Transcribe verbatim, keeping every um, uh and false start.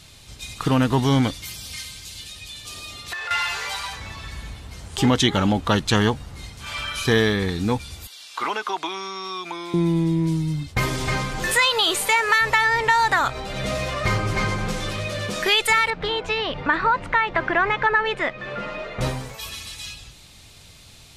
黒猫ブーム。気持ちいいからもう一回いっちゃうよ。せーの。黒猫ブーム。ついにせんまんダウンロード。クイズ アールピージー 魔法使いと黒猫のウィズ。